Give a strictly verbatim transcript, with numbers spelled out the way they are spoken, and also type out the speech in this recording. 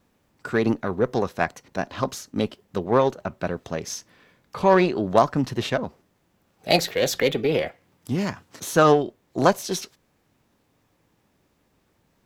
creating a ripple effect that helps make the world a better place. Corey, welcome to the show. Thanks, Chris. Great to be here. Yeah. So let's just